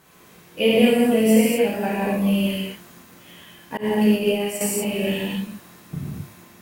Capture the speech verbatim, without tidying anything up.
Él le ofrece escapar con ella, a la que ella acepta y llora.